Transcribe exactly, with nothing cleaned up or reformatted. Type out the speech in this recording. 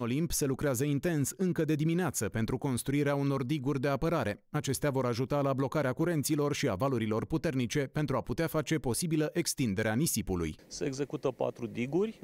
Olimp se lucrează intens încă de dimineață pentru construirea unor diguri de apărare. Acestea vor ajuta la blocarea curenților și a valurilor puternice pentru a putea face posibilă extinderea nisipului. Se execută patru diguri